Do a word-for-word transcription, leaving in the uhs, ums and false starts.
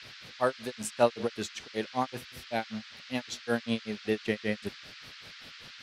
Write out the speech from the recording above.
part of it and celebrate this great artist um, and his journey that James